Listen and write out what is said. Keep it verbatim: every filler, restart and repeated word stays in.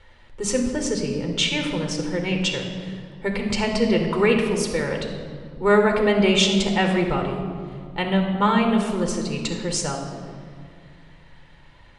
The simplicity and cheerfulness of her nature, her contented and grateful spirit, were a recommendation to everybody, and a mine of felicity to herself.